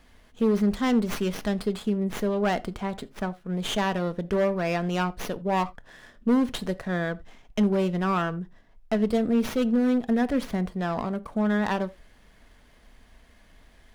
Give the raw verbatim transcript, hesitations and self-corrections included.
He was in time to see a stunted human silhouette detach itself from the shadow of a doorway on the opposite walk, move to the curb, and wave an arm, evidently signaling another sentinel on a corner out of